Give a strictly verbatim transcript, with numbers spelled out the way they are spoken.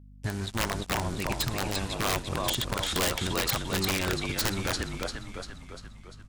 And there's one as well on the guitar there as well, but it's just got a sled and it's up in the air, it's